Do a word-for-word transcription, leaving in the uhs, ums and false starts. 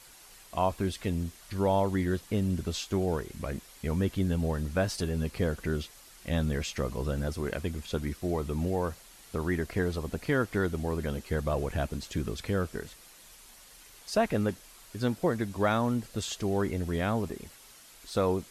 authors can draw readers into the story by, you know, making them more invested in the characters and their struggles. And as we, I think we've said before, the more the reader cares about the character, the more they're going to care about what happens to those characters. Second, the, it's important to ground the story in reality. So